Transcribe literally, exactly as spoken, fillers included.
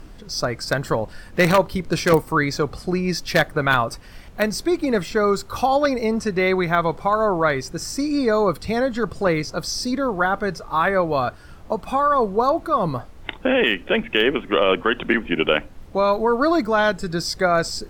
Psych Central. They help keep the show free, so please check them out. And speaking of shows, calling in today we have Opara Rice, the C E O of Tanager Place of Cedar Rapids, Iowa. Opara, welcome. Hey, thanks, Gabe. It's uh, great to be with you today. Well, we're really glad to discuss